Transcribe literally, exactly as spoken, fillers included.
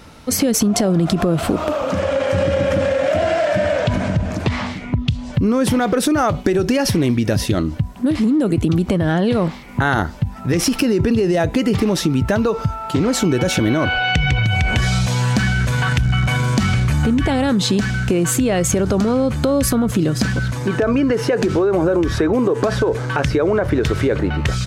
Ocio es hincha de un equipo de fútbol. No es una persona, pero te hace una invitación. ¿No es lindo que te inviten a algo? Ah, decís que depende de a qué te estemos invitando, que no es un detalle menor. Te invita Gramsci, que decía, de cierto modo, todos somos filósofos. Y también decía que podemos dar un segundo paso hacia una filosofía crítica.